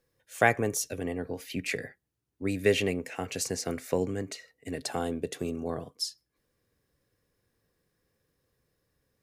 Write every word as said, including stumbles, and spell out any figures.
Fragments of an Integral Future, revisioning consciousness unfoldment in a time between worlds.